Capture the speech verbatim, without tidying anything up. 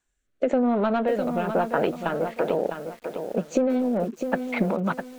でその学べるのがフランスだったんで行ったんですけど、いちねん経っても